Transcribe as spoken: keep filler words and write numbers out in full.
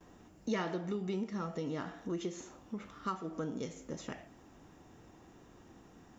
Yeah, the blue bin kind of thing, yeah, which is half open, yes, that's right.